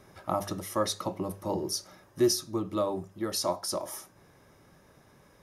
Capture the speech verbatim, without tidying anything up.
after the first couple of pulls. This will blow your socks off.